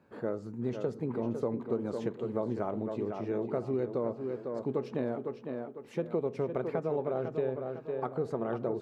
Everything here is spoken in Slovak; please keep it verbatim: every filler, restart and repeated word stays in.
s nešťastným koncom, ktorý nás všetkých veľmi zarmutil. Čiže ukazuje to skutočne všetko to, čo predchádzalo vražde, ako sa vražda